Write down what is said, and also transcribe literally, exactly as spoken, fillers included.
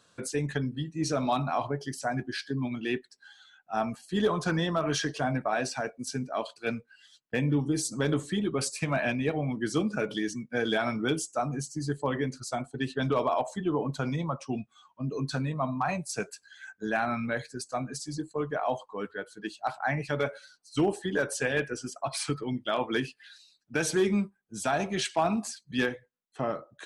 sehen können, wie dieser Mann auch wirklich seine Bestimmung lebt. Ähm, viele unternehmerische kleine Weisheiten sind auch drin. Wenn du wissen, wenn du viel über das Thema Ernährung und Gesundheit lesen, äh, lernen willst, dann ist diese Folge interessant für dich. Wenn du aber auch viel über Unternehmertum und Unternehmer-Mindset lernen möchtest, dann ist diese Folge auch Gold wert für dich. Ach, eigentlich hat er so viel erzählt, das ist absolut unglaublich. Deswegen sei gespannt. Wir